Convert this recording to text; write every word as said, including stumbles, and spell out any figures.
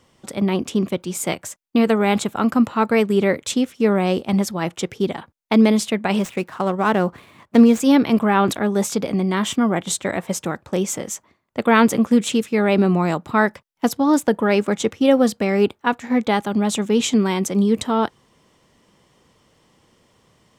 in nineteen fifty-six near the ranch of Uncompahgre leader Chief Ouray and his wife Chipeta. Administered by History Colorado, the museum and grounds are listed in the National Register of Historic Places. The grounds include Chief Ouray Memorial Park, as well as the grave where Chipeta was buried after her death on reservation lands in Utah